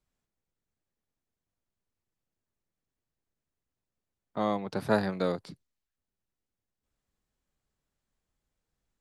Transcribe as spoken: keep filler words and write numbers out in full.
اه، متفاهم دوت.